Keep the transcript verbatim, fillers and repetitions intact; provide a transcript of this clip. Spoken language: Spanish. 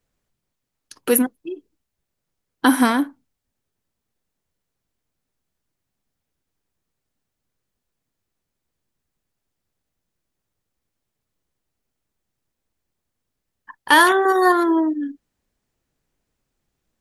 Pues no sé. Ajá. Ah,